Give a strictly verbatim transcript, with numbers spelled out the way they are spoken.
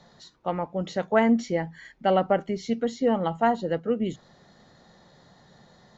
Com a conseqüència de la participació en la fase de provisió,